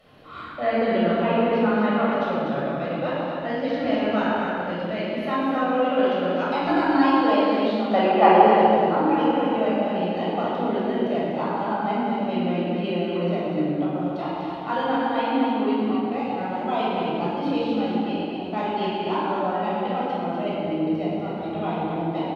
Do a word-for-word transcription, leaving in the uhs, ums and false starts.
ഇതുണ്ടല്ലോ ഫ്രൈഡ് സ്പാഞ്ചായിട്ട് ഉടച്ച് കൊടുക്കാം പരിപ്പ്. അതിനുശേഷം വേറൊരു പാത്രത്തിനകത്ത് വെച്ചിട്ട് അതിലേക്ക് സൺഫ്ലവർ ഓയിൽ ഒഴിച്ചു കൊടുക്കാം. എണ്ണ നന്നായിട്ട് വയറ്റിന് ശേഷം നമുക്ക് അതിലേക്ക് കടുക് ചേർക്കാം. കടുക് പൊട്ടി വരുന്ന സമയത്ത് കുറച്ച് ഉഴുന്ന് ചേർക്കാം. അത് നന്നായി മൂന്ന് വരുമ്പോഴേക്കും ജീരകം കൂടി ചേർത്തിട്ടുണ്ട് കുറച്ച്. അത് നന്നായി മൂന്നുകൂടി നമുക്ക് നന്നായി വഴറ്റിയെടുക്കാം. അതിനുശേഷം അതിലേക്ക് കറിവേപ്പില അതുപോലെ രണ്ട് പച്ചമുളക് അരിഞ്ഞതും കൂടി ചേർത്ത് നന്നായിട്ട് വഴറ്റുന്നുണ്ട്.